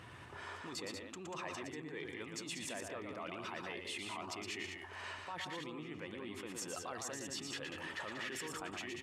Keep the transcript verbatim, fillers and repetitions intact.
目前，中国海监编队仍继续在钓鱼岛领海内巡航监视。八十多名日本右翼分子二十三日清晨乘十艘船只